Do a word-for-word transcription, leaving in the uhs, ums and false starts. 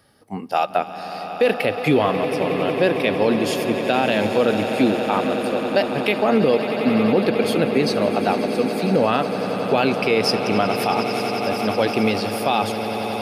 puntata. Perché più Amazon? Perché voglio sfruttare ancora di più Amazon? Beh, perché quando mh, molte persone pensano ad Amazon, fino a qualche settimana fa, fino a qualche mese fa,